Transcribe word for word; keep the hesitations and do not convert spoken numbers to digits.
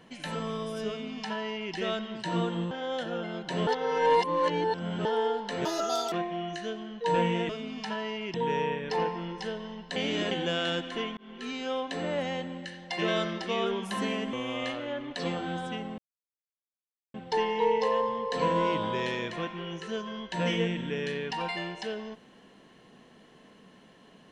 Xuân gần con vẫn dâng về nay để vẫn dâng kia là tình yêu nên còn con xin con xin tiên cây lệ vẫn dâng cây lệ vẫn dâng